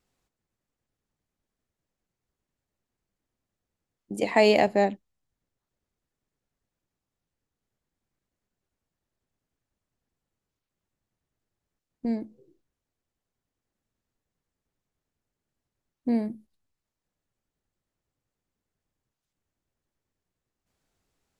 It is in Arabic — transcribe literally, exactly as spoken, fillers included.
دي حقيقة فعلا. مم. مم.